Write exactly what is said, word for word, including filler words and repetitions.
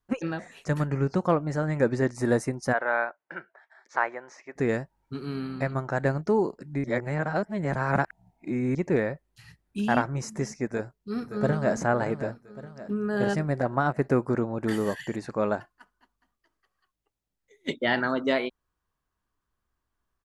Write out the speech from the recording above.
Kenapa? Zaman dulu tuh kalau misalnya nggak bisa dijelasin secara science gitu ya, Mm-mm. emang kadang tuh di nyerah nyerah arah gitu ya, arah Ih, mistis gitu. Padahal nggak mm-mm. salah itu. Harusnya Bener. minta maaf itu gurumu dulu waktu di sekolah. Ya nama aja